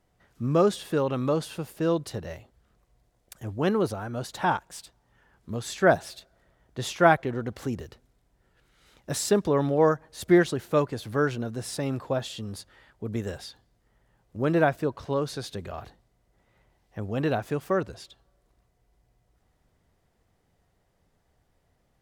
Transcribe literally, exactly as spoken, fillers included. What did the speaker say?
most filled and most fulfilled today? And when was I most taxed, most stressed, distracted, or depleted? A simpler, more spiritually focused version of the same questions would be this: when did I feel closest to God? And when did I feel furthest?